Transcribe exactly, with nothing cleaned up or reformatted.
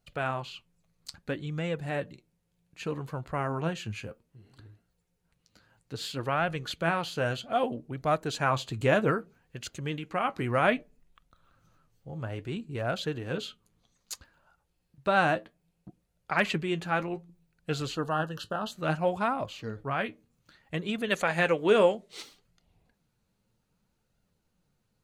spouse, but you may have had children from a prior relationship. Mm-hmm. The surviving spouse says, oh, we bought this house together. It's community property, right? Well, maybe. Yes, it is. But I should be entitled as a surviving spouse to that whole house, sure. right? And even if I had a will,